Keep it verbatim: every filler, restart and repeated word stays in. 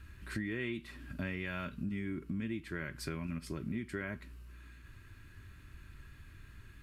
create a uh, new MIDI track. So I'm going to select new track.